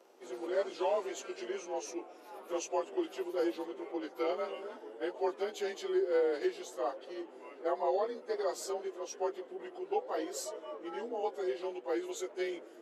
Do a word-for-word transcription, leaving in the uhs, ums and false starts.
E mulheres jovens que utilizam o nosso transporte coletivo da região metropolitana. É importante a gente é, registrar que é a maior integração de transporte público do país. Em nenhuma outra região do país você tem